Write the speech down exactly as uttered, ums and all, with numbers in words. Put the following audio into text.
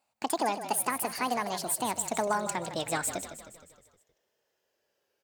In particular, the stocks of high-denomination stamps took a long time to be exhausted.